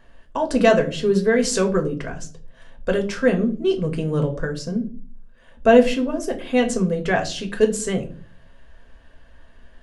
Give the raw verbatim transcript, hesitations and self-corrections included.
Altogether, she was very soberly dressed, but a trim, neat-looking little person. But if she wasn't handsomely dressed, she could sing.